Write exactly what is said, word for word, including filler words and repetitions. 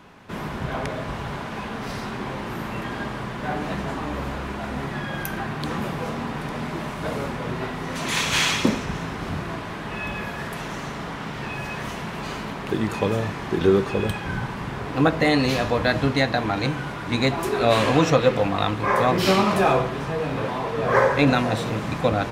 The e-collar, the leather collar. Number ten ni about that two tier tamali. You get uh, who should get pomalam to. Eight numbers e-collar.